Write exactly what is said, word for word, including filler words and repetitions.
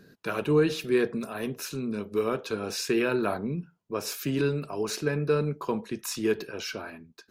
Dadurch werden einzelne Wörter sehr lang, was vielen Ausländern kompliziert erscheint.